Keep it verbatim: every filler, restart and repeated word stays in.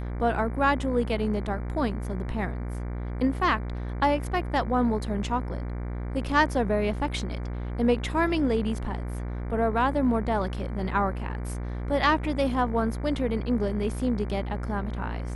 but are gradually getting the dark points of the parents. In fact, I expect that one will turn chocolate. The cats are very affectionate and make charming ladies' pets, but are rather more delicate than our cats. But after they have once wintered in England, they seem to get acclimatized.